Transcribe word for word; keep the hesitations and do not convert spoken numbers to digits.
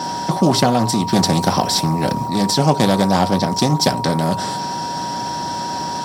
互相让自己变成一个好新人。也之后可以来跟大家分享。今天讲的呢，